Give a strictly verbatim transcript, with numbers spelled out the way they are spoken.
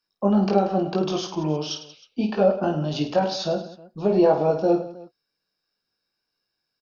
on entraven tots els colors i que en agitar-se variava de